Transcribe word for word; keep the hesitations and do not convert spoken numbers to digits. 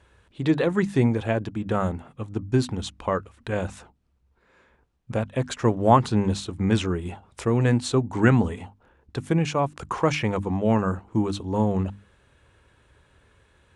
He did everything that had to be done of the business part of death. That extra wantonness of misery, thrown in so grimly, to finish off the crushing of a mourner who was alone.